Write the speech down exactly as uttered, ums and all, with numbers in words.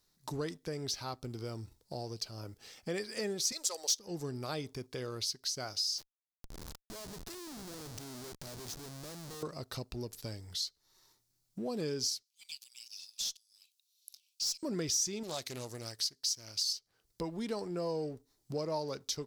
great things happen to them all the time. And it, and it seems almost overnight that they're a success. Well, the thing you want to do with that is remember a couple of things. One is, you never know the whole story. Someone may seem like an overnight success, but we don't know what all it took